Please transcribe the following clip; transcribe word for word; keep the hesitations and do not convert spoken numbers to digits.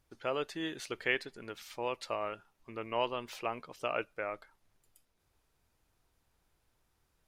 The municipality is located in the Vortal, on the northern flank of the Altberg.